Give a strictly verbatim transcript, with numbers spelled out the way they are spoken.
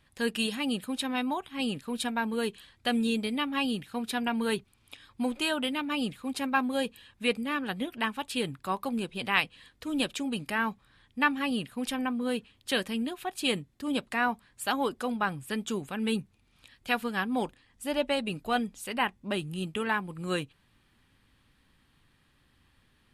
thời kỳ hai nghìn không trăm hai mươi mốt đến hai nghìn không trăm ba mươi, tầm nhìn đến năm hai nghìn không trăm năm mươi. Mục tiêu đến năm hai nghìn không trăm ba mươi, Việt Nam là nước đang phát triển, có công nghiệp hiện đại, thu nhập trung bình cao. Năm hai nghìn không trăm năm mươi, trở thành nước phát triển, thu nhập cao, xã hội công bằng, dân chủ, văn minh. Theo phương án một, giê đê pê bình quân sẽ đạt bảy nghìn đô la một người.